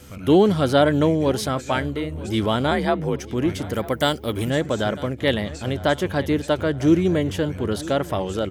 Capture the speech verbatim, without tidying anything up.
दोन हजार णव वर्सा पांडेन दीवाना ह्या भोजपुरी चित्रपटांत अभिनय पदार्पण केलें आनी ताचे खातीर ताका ज्युरी मेन्शन पुरस्कार फावो जालो.